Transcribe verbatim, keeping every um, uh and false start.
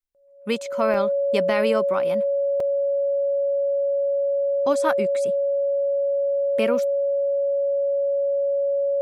Rich Coral ja Barry O'Brien. Osa yksi. Perus